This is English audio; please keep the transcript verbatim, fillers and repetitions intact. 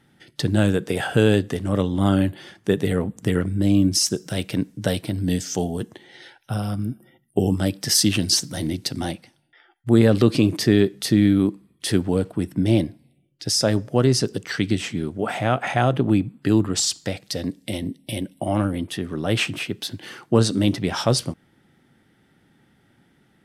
to know that they're heard, they're not alone, that they're they're a means that they can they can move forward um, or make decisions that they need to make. We are looking to to to work with men to say, what is it that triggers you? How how do we build respect and and and honour into relationships, and what does it mean to be a husband?